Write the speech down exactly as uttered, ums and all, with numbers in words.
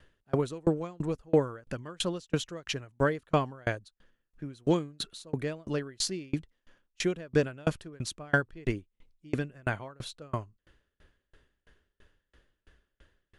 I was overwhelmed with horror at the merciless destruction of brave comrades, whose wounds, so gallantly received, should have been enough to inspire pity, even in a heart of stone.